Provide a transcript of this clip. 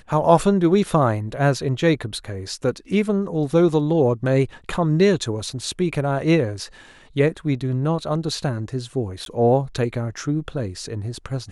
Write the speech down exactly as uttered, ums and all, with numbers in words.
How often do we find, as in Jacob's case, that even although the Lord may come near to us and speak in our ears, yet we do not understand his voice or take our true place in his presence?